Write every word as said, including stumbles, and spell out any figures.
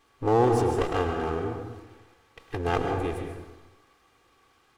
modes of the unknown, and that will give you